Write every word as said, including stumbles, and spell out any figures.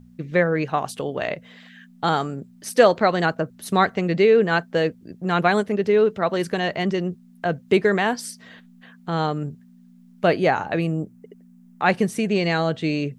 very hostile way. Um, still probably not the smart thing to do, not the nonviolent thing to do. It probably is going to end in a bigger mess. Um, but yeah, I mean, I can see the analogy